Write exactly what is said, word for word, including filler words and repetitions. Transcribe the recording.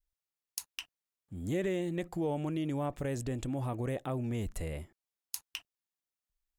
Nyeri nĩkuo munini wa President Muhagũre aumĩte.